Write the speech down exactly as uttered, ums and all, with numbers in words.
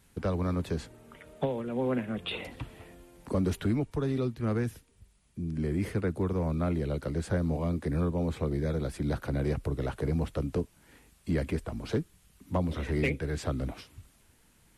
¿Qué tal? Buenas noches. Hola, muy buenas noches. Cuando estuvimos por allí la última vez, le dije, recuerdo a Onalia, la alcaldesa de Mogán, que no nos vamos a olvidar de las Islas Canarias porque las queremos tanto, y aquí estamos, ¿eh? Vamos a seguir sí. interesándonos.